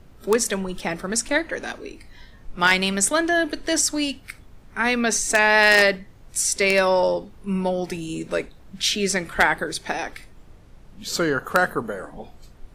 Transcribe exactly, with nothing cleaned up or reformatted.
wisdom we can from his character that week. My name is Linda, but this week I'm a sad, stale, moldy, like, cheese and crackers pack. So you're a Cracker Barrel.